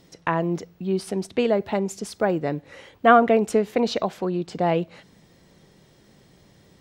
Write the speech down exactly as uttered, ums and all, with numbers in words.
and use some Stabilo pens to spray them. Now I'm going to finish it off for you today.